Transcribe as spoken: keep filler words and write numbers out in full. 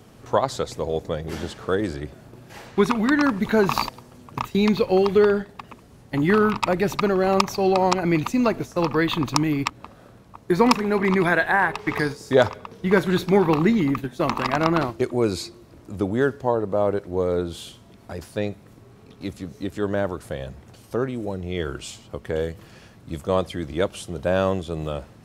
process the whole thing. It was just crazy. Was it weirder because the team's older and you're, I guess, been around so long? I mean, it seemed like the celebration to me, it was almost like nobody knew how to act because yeah. you guys were just more relieved or something. I don't know. It was, the weird part about it was, I think, if, you, if you're a Maverick fan, thirty-one years, okay? You've gone through the ups and the downs and the